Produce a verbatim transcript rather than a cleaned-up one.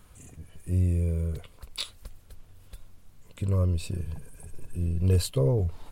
et euh, qui nom monsieur Nestor